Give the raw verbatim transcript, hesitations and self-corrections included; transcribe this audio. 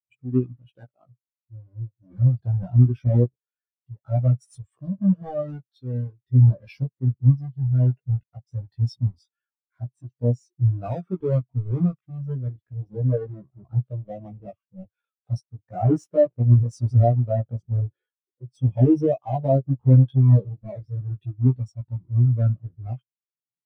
Studien verstärkt an. Wir haben uns dann angeschaut, die Arbeitszufriedenheit, äh, Thema Erschöpfung, Unsicherheit und Absentismus. Hat sich das im Laufe der Corona-Krise, wenn ich mich sehr erinnere, am Anfang war man ja fast begeistert, wenn man das so sagen darf, dass man zu Hause arbeiten konnte und war auch sehr motiviert. Das hat dann irgendwann auch